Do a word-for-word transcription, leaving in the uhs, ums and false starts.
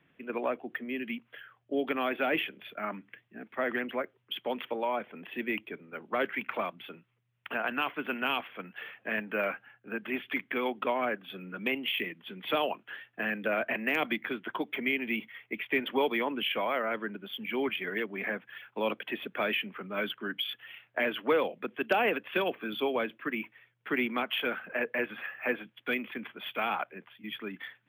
into the local community organisations, um, you know, programs like Sponsor for Life and Civic and the Rotary Clubs and uh, Enough is Enough and and uh, the District Girl Guides and the Men's Sheds and so on. And uh, and now, because the Cook community extends well beyond the Shire over into the St George area, we have a lot of participation from those groups as well. But the day of itself is always pretty pretty much uh, as as it's been since the start. It's usually